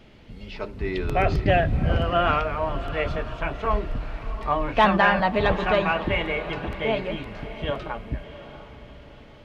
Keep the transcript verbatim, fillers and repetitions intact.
Chanter. Euh... Parce que euh, voilà, on faisait cette chanson. On, on avait la bouteille. Les, les bouteilles sur table.